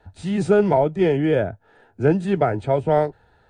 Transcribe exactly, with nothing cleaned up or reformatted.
机身毛电跃，人机板桥窗。